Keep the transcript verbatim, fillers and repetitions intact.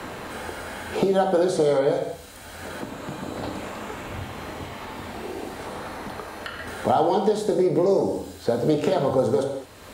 heat up in this area. But I want this to be blue, so I have to be careful because it goes